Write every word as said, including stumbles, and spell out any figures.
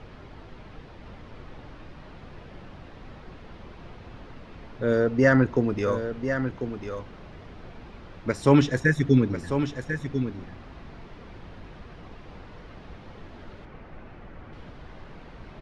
آه، بيعمل كوميدي اه آه، بيعمل كوميدي اه بس هو مش اساسي كوميدي بس يعني. هو مش اساسي كوميدي يعني.